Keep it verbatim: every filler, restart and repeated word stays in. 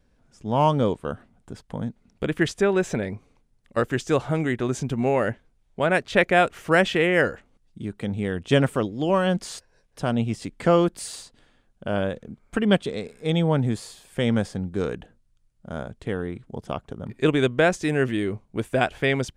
It's long over at this point. But if you're still listening, or if you're still hungry to listen to more, why not check out Fresh Air? You can hear Jennifer Lawrence, Ta-Nehisi Coates, uh, pretty much a- anyone who's famous and good. Uh, Terry will talk to them. It'll be the best interview with that famous